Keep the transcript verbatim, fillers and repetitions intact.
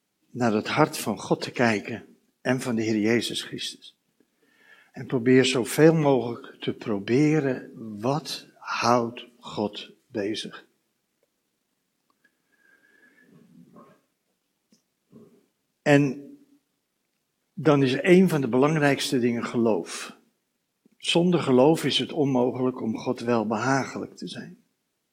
naar het hart van God te kijken en van de Heer Jezus Christus. En probeer zoveel mogelijk te proberen, wat houdt God bezig? En dan is een van de belangrijkste dingen geloof. Zonder geloof is het onmogelijk om God welbehagelijk te zijn.